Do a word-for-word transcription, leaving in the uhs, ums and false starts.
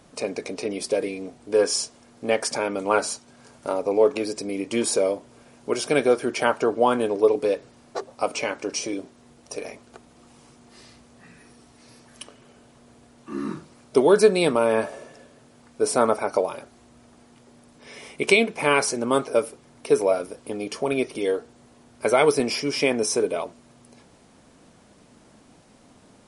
intend to continue studying this next time unless uh, the Lord gives it to me to do so. We're just going to go through chapter one and a little bit of chapter two today. The words of Nehemiah, the son of Hakaliah. It came to pass in the month of Kislev, in the twentieth year, as I was in Shushan the citadel,